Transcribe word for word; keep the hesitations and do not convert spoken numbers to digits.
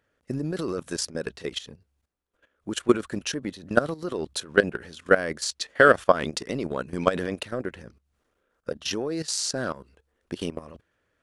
In the middle of this meditation, which would have contributed not a little to render his rags terrifying to anyone who might have encountered him, a joyous sound became audible.